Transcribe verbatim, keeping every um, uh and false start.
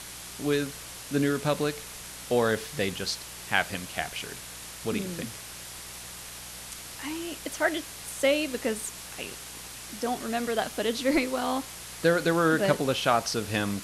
with the New Republic, or if they just have him captured. What do you hmm. think? I it's hard to say because I don't remember that footage very well. There there were but... a couple of shots of him